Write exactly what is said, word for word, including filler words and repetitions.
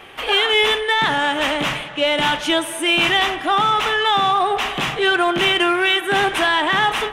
Get out your seat and come along. You don't need a reason to have some